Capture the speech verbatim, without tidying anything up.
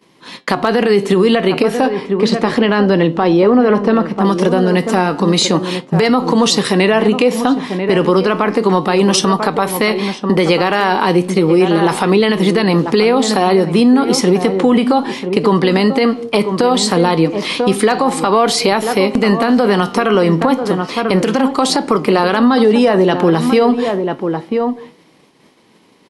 capaz de redistribuir la riqueza que se está generando en el país. Es uno de los temas que estamos tratando en esta comisión. Vemos cómo se genera riqueza, pero por otra parte, como país no somos capaces de llegar a, a distribuirla. Las familias necesitan empleos, salarios dignos y servicios públicos que complementen estos salarios. Y flaco favor se hace intentando denostar los impuestos, entre otras cosas porque la gran mayoría de la población